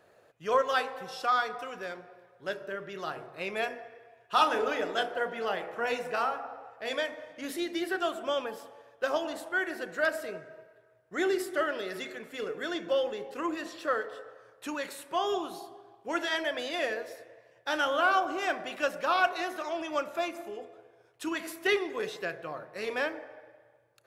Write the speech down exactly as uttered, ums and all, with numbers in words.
your light to shine through them. Let there be light. Amen. Hallelujah. Let there be light. Praise God. Amen. You see, these are those moments the Holy Spirit is addressing really sternly, as you can feel it, really boldly through His church to expose where the enemy is and allow Him, because God is the only one faithful, to extinguish that dark. Amen.